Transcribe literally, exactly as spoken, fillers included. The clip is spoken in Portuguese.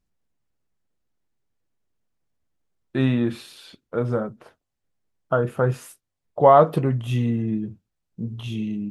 Isso, exato. Aí faz quatro de, de